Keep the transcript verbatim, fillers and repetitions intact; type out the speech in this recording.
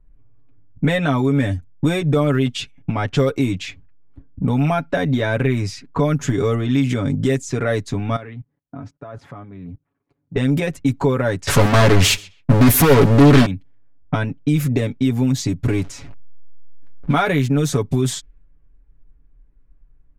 Men and women wey don reach mature age, no matter their race, country or religion, get right to marry and start family. Dem get equal right for marriage before, during, and if dem even separate. Marriage no suppose